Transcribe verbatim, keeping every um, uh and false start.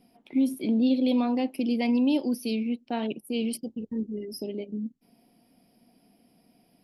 plus lire les mangas que les animés ou c'est juste pareil, c'est juste l'opinion de Solo Leveling?